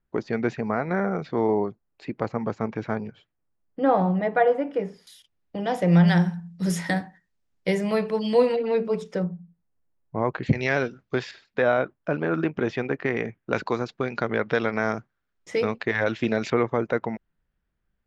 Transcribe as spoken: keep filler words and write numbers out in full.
cuestión de semanas o si pasan bastantes años? No, me parece que es una semana, o sea, es muy, po- muy, muy, muy poquito. Wow, qué genial. Pues te da al menos la impresión de que las cosas pueden cambiar de la nada, ¿no? Sí, Que al final solo falta como